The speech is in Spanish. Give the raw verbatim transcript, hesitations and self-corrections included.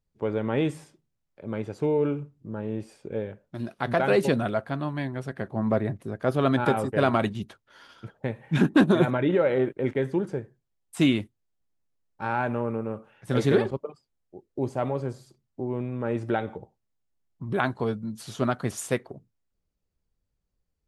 pues de maíz, eh, maíz azul, maíz eh, En- Acá blanco. tradicional, acá no me vengas acá con variantes, acá solamente Ah, ok. existe el amarillito. El amarillo, el, el que es dulce. Sí, Ah, no, no, no. ¿se nos El que sirve? nosotros u- usamos es un maíz blanco. Blanco, eso suena que es seco.